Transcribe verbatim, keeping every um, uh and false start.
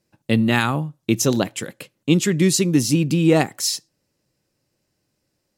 And now it's electric. Introducing the Z D X.